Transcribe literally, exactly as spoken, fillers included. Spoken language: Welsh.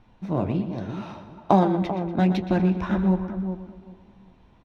Fori, ond mae'n dibynnu pa mor